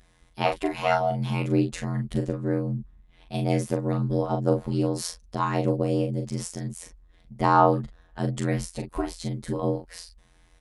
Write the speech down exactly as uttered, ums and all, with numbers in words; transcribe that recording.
After Helen had returned to the room, and as the rumble of the wheels died away in the distance, Dowd addressed a question to Oakes.